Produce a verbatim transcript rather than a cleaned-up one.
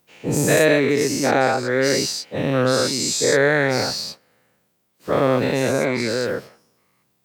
Instead, grace and mercy carry us from the other.